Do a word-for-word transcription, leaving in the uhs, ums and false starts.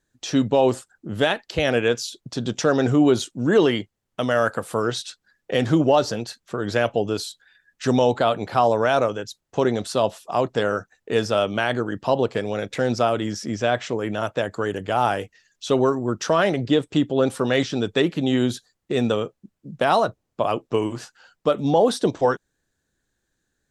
to both vet candidates to determine who was really America first and who wasn't. For example, this Jamoke out in Colorado that's putting himself out there as a MAGA Republican when it turns out he's he's actually not that great a guy. So we're we're trying to give people information that they can use in the ballot booth, but most important,